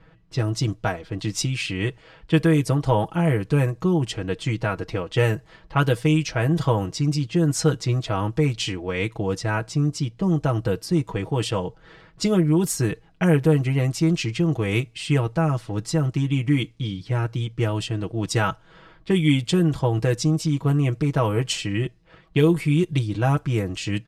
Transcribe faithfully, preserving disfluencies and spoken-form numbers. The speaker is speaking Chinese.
将近 百分之七十， 这对总统埃尔顿构成了巨大的挑战。他的非传统经济政策经常被指为国家经济动荡的罪魁祸首。尽管如此，埃尔顿仍然坚持认为需要大幅降低利率以压低飙升的物价，这与正统的经济观念背道而驰。由于里拉贬值